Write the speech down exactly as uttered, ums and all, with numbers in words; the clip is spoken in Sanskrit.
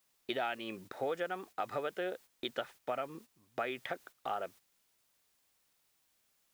इदानीं भोजनम् अभवत्, इतः परं बैठक् आरभ्यते।